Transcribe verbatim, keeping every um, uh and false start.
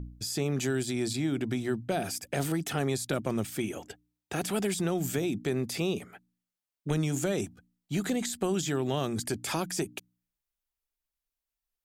The same jersey as you to be your best every time you step on the field. That's why there's no vape in team. When you vape, you can expose your lungs to toxic